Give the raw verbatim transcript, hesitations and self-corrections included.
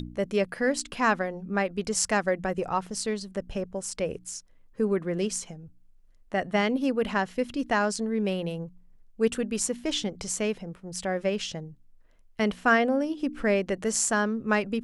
that the accursed cavern might be discovered by the officers of the Papal States, who would release him, that then he would have fifty thousand remaining, which would be sufficient to save him from starvation. And finally he prayed that this sum might be